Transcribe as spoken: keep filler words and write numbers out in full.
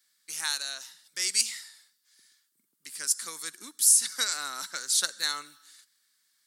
We had a baby because COVID, oops, uh, shut down